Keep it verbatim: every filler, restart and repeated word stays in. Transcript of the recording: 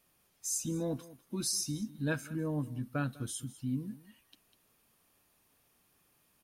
S'y montre aussi l'influence du peintre Soutine.